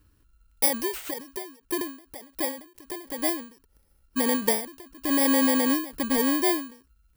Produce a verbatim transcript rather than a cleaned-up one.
అది సరిగ్గా ఎక్కడుందో తను కలడం తన కథ ఉంది. మనం దారి తప్పుతున్నాను నాకు భయంగా ఉంది.